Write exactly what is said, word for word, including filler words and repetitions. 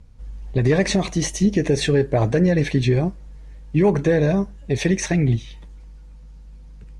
La direction artistique est assurée par Daniel Efliger, Jörg Dehler et Felix Rengli.